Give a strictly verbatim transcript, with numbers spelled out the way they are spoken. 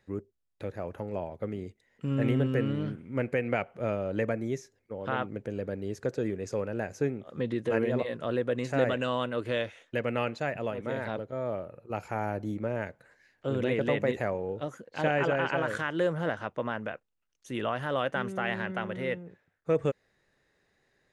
รูทแถวๆทองหล่อก็มีอือันนี้มันเป็นมมันเป็นแบบเอ่อเลบานีสเนอะมันมันครับเป็นเลบานีสก็จะอยู่ในโซนนั้นแหละซึ่งเมดิเตอร้านนี้อร่อยร์เรเนียนอ๋อเลบานิสใช่เลบานอนโอเคเลบานอนใช่อร่โออยเคครับมากแล้วก็ราคาดีมากเออหรือไม่ก็เลทเลทนี่ต้องไปแถวเอออาใช่อาราอาใช่ใช่ราคาเริ่มเท่าไหร่ครับประมาณแบบสี่ร้อยห้าร้อยตาอืมสไตล์อาหารต่างประเทศม เพอเพอ